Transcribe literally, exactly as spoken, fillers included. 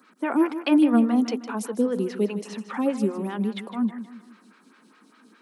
There aren't any romantic possibilities waiting to surprise you around each corner.